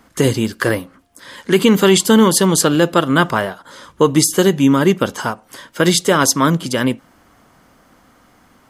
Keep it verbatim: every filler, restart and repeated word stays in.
تحریر کریں۔ لیکن فرشتوں نے اسے مصلی پر نہ پایا، وہ بستر بیماری پر تھا۔ فرشتے آسمان کی جانب